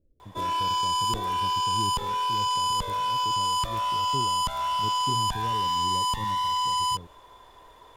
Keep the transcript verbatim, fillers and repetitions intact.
korkeassa vielä isompi se Houston jostain rosin, että sellaista juttuja tulee, mutta kyllähän se jälleen niille ennen kaikkea se